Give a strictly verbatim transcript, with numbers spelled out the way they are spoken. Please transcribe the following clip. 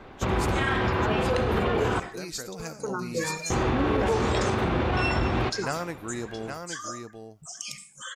We still have all these non-agreeable, non-agreeable